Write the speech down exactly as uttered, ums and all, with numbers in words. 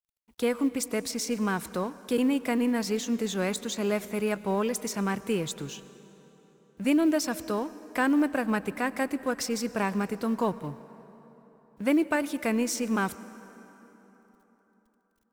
Και έχουν πιστέψει σίγμα αυτό και είναι ικανοί να ζήσουν τις ζωές τους ελεύθεροι από όλες τις αμαρτίες τους. Δίνοντας αυτό, κάνουμε πραγματικά κάτι που αξίζει πράγματι τον κόπο. Δεν υπάρχει κανείς σίγμα αυτό